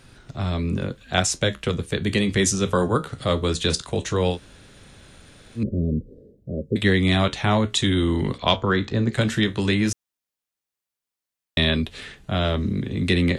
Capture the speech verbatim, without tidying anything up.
um, aspect or the beginning phases of our work uh, was just cultural and uh, figuring out how to operate in the country of Belize and um, getting